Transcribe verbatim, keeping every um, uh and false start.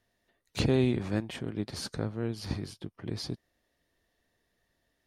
Kay eventually discovers his duplicity.